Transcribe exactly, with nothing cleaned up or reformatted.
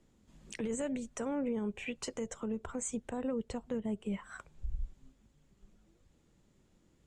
Les habitants lui imputent d'être le principal auteur de la guerre.